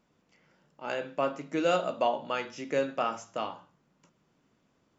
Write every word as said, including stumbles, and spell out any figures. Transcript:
I am particular about my Chicken Pasta